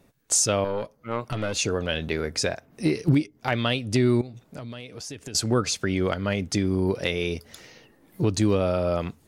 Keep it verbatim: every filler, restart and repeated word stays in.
So well, I'm not sure what I'm going to do exactly. We, I might do, I might, if this works for you, I might do a, we'll do a,